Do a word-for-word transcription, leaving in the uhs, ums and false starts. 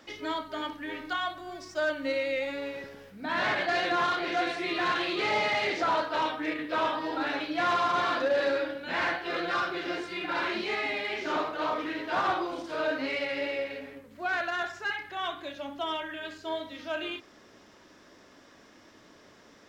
Je n'entends plus le tambour sonner. Maintenant que je suis mariée, j'entends plus le tambour marignade. Maintenant que je suis mariée, j'entends plus le tambour sonner. Voilà cinq ans que j'entends le son du joli